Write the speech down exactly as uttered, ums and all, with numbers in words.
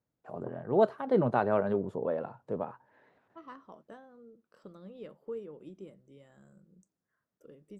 条的人，如果他这种大条人就无所谓了，对吧？他还好，但可能也会有一点点，对，毕